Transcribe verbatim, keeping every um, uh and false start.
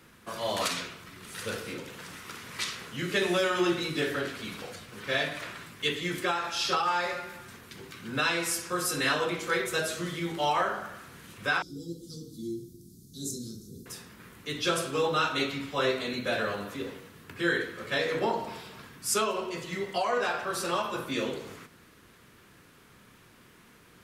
on the field. You can literally be different people, okay? If you've got shy, nice personality traits, that's who you are, that won't help you as an athlete. It just will not make you play any better on the field, period, okay? It won't. So if you are that person off the field,